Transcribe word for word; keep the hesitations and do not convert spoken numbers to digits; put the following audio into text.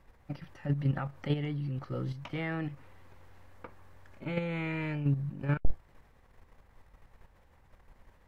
Minecraft has been updated. You can close it down. And uh,